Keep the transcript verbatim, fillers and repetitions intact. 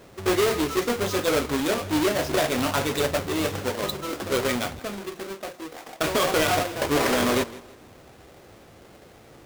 Podría decir, si esto fuese todo el tuyo, irías así a que no, a que quieras partir y estos juegos. Pues venga.